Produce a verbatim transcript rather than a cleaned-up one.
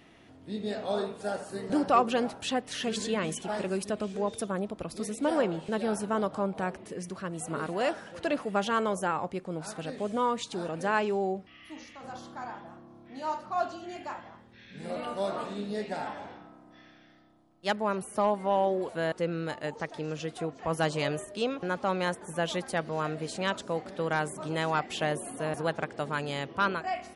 Był to obrzęd przedchrześcijański, którego istotą było obcowanie po prostu ze zmarłymi. Nawiązywano kontakt z duchami zmarłych, których uważano za opiekunów w sferze płodności, urodzaju. Cóż to za szkarada? Nie odchodzi i nie gada. Nie odchodzi i nie gada. Ja byłam sową w tym takim życiu pozaziemskim, natomiast za życia byłam wieśniaczką, która zginęła przez złe traktowanie pana.